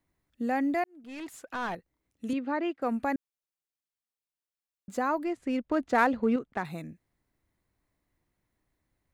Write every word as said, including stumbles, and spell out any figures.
London guilds ᱟᱨ ᱞᱤᱵᱷᱟᱨᱤ ᱠᱳᱢᱯᱟᱱᱤ ᱡᱟᱣᱜᱮ ᱥᱤᱨᱯᱟᱹ ᱪᱟᱞ ᱦᱩᱭᱩᱜ ᱛᱟᱦᱮᱱ ᱾